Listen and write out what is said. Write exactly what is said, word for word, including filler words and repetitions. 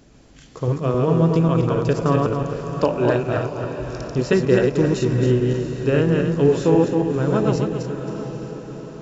Uh, one more thing on uh, just now the top left, uh, you said there are two chimney, then also, like what is it?